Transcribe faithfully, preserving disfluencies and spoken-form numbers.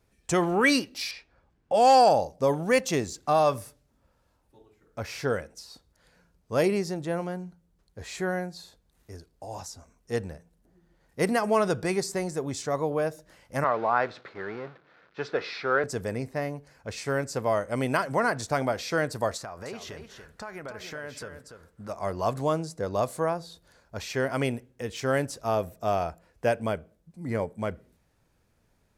to reach all the riches of assurance. Ladies and gentlemen, assurance is awesome, isn't it? Isn't that one of the biggest things that we struggle with in our lives, period? Just assurance of anything, assurance of our, I mean, not, we're not just talking about assurance of our salvation. salvation. We're talking about talking assurance, about assurance of, of the, our loved ones, their love for us. Assur- I mean, assurance of uh, that my, you know, my